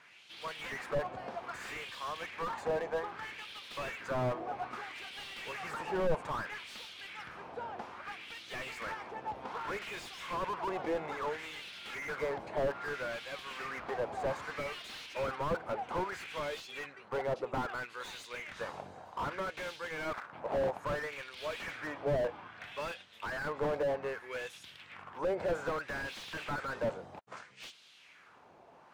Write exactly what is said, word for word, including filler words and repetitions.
what you'd expect to see in comic books or anything, but, um, well, he's the hero of time. Yeah, he's Link. Link has probably been the only video game character that I've ever really been obsessed about. Oh, and Mark, I'm totally surprised you didn't bring up the Batman versus Link thing. I'm not going to bring it up, the whole fighting and what should beat what, but I am going to end it with Link has his own dance and Batman doesn't.